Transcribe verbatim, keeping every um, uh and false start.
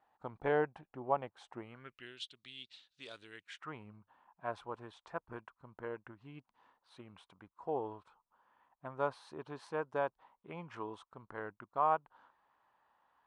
compared to one extreme appears to be the other extreme, as what is tepid compared to heat seems to be cold. And thus it is said that angels compared to God